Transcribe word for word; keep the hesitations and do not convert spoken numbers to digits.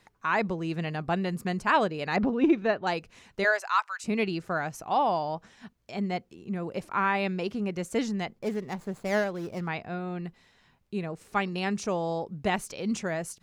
I believe in an abundance mentality, and I believe that like there is opportunity for us all, and that, you know, if I am making a decision that isn't necessarily in my own, you know, financial best interest,